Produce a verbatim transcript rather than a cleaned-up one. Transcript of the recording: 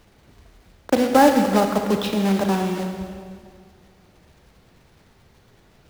Прибавь два капучино гранде.